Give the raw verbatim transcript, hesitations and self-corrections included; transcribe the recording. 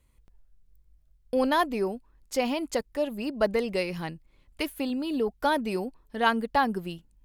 ਉਹਨਾਂ ਦਿਓ ਚਿਹਨ-ਚੱਕਰ ਵੀ ਬਦਲ ਗਏ ਹਨ, ਤੇ ਫ਼ਿਲਮੀ ਲੋਕਾਂ ਦਿਓ ਰੰਗ-ਢੰਗ ਵੀ.